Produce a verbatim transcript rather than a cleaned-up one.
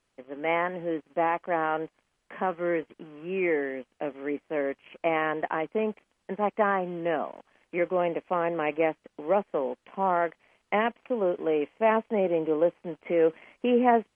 is a man whose background covers years of research, and I think, in fact, I know you're going to find my guest, Russell Targ, absolutely fascinating to listen to. He has